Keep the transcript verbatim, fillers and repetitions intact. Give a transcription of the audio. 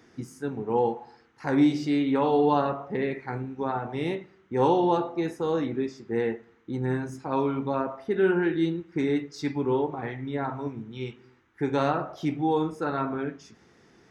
있으므로 다윗이 여호와 앞에 간구하매 여호와께서 이르시되 이는 사울과 피를 흘린 그의 집으로 말미암음이니 그가 기브온 사람을 죽